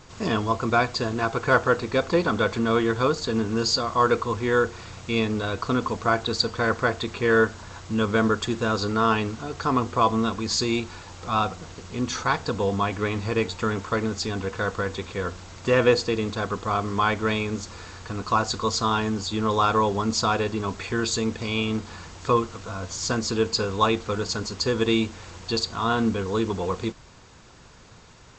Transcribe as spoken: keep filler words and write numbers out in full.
And welcome back to Napa Chiropractic Update. I'm Doctor Noah, your host, and in this article here in uh, Clinical Practice of Chiropractic Care, November two thousand nine, a common problem that we see, uh, intractable migraine headaches during pregnancy under chiropractic care. Devastating type of problem, migraines, kind of classical signs, unilateral, one-sided, you know, piercing pain, photo, uh, sensitive to light, photosensitivity, just unbelievable. Where people